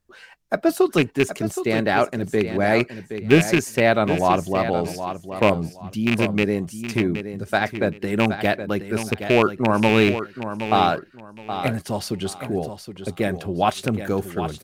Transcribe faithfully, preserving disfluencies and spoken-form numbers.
episodes like this episodes can stand like out in a big way. A big this way. is sad on this a lot of levels, a lot of levels from Dean's from admittance Dean's to admittance the fact to that they don't get like the support like normally, support normally uh, uh, and it's also just cool, also just again, cool. to watch them again, go through and